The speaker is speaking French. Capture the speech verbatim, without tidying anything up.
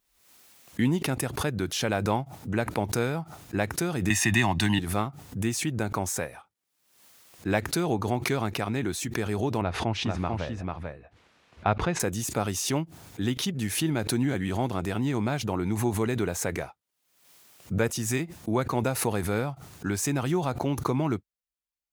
Unique interprète de T'Challa dans Black Panther, l'acteur est décédé en deux mille vingt, des suites d'un cancer. L'acteur au grand cœur incarnait le super-héros dans la franchise Marvel. Après sa disparition, l'équipe du film a tenu à lui rendre un dernier hommage dans le nouveau volet de la saga. Baptisé Wakanda Forever, le scénario raconte comment le